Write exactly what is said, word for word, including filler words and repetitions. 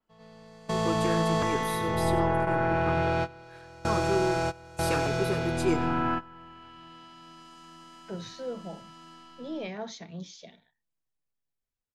我觉得真的有希希望可以帮，那我就想也不想就借他。可是吼，你也要想一想，